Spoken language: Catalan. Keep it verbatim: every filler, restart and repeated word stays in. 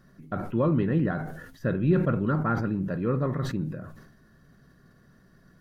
Actualment aïllat, servia per donar pas a l'interior del recinte.